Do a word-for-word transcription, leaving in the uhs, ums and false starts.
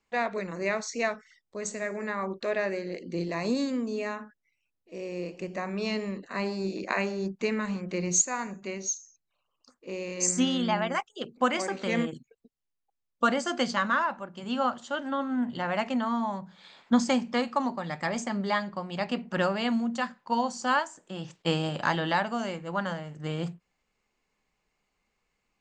bueno, de Asia puede ser alguna autora de, de la India, eh, que también hay, hay temas interesantes. Sí, la Em, verdad que por por eso ejemplo, te, por eso te llamaba, porque digo, yo no, la verdad que no, no sé, estoy como con la cabeza en blanco. Mirá que probé muchas cosas, este, a lo largo de, de, bueno, de, de